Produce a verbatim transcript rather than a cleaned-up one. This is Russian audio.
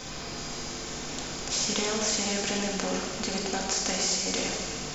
сериал серебряный бор девятнадцатая серия